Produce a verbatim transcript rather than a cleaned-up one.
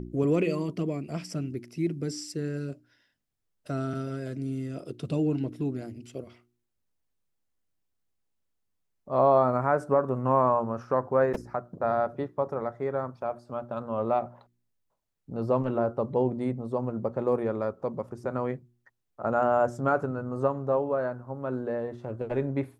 والورق اه طبعا احسن بكتير، بس آه آه، يعني التطور مطلوب يعني بصراحة. اه انا حاسس برضو ان هو مشروع كويس. حتى في الفترة الأخيرة مش عارف سمعت عنه ولا لا، النظام اللي هيطبقوه جديد، نظام البكالوريا اللي هيطبق في الثانوي. انا سمعت ان النظام ده هو يعني هم اللي شغالين بيه